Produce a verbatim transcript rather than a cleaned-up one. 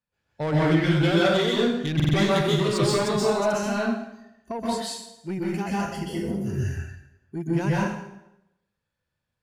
Are you going to do that again? Can you like it was so last time? Folks, we've got to get over that. We've got